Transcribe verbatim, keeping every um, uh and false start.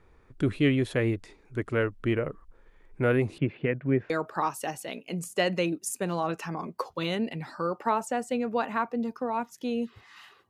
To hear you say it, declared Peter, nodding his head with their processing. Instead, they spent a lot of time on Quinn and her processing of what happened to Karofsky.